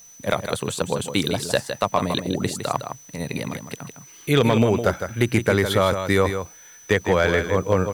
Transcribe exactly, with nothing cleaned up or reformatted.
ratkaisuissa voisi piillä se tapa meille uudistaa energiamarkkinaa. Ilman muuta digitalisaatio, tekoäly on, on